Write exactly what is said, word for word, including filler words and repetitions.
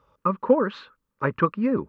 Of course, I took you.